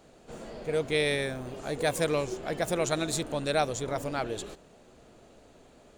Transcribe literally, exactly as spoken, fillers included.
Creo que hay que hacer los, hay que hacer los análisis ponderados y razonables.